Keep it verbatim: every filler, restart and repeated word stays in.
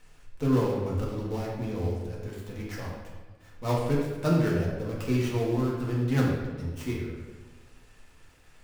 The road went a little black mule at their steady trot, while Fritz thundered at them occasional words of endearment and cheer.